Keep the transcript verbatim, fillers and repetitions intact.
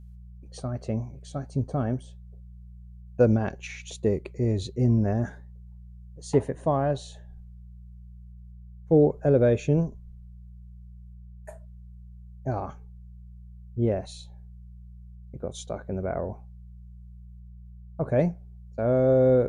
exciting, exciting times. The matchstick is in there. Let's see if it fires. Full elevation. Ah, yes, it got stuck in the barrel. Okay, so